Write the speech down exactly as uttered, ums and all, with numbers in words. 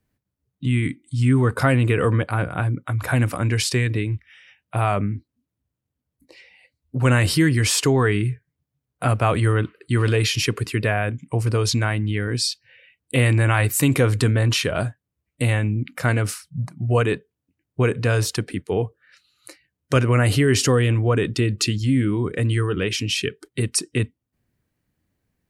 you you were kind of get, or I, I'm I'm kind of understanding. Um, when I hear your story about your your relationship with your dad over those nine years, and then I think of dementia and kind of what it what it does to people. But when I hear your story and what it did to you and your relationship, it it